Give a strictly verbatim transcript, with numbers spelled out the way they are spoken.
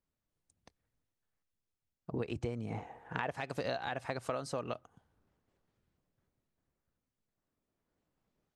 وايه تاني؟ عارف حاجه في عارف حاجه في فرنسا ولا لا؟